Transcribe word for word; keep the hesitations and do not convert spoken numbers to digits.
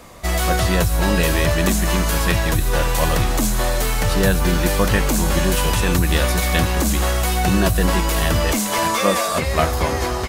but she has found a way benefiting society with her following. She has been reported to video social media assistant to be inauthentic and across all platforms.